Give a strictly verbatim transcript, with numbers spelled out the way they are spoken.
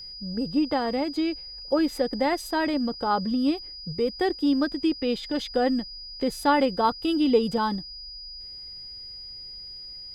मिगी डर ऐ जे होई सकदा ऐ साढ़े मकाबलियें बेह्तर कीमत दी पेशकश करन ते साढ़े गाह्कें गी लेई जान।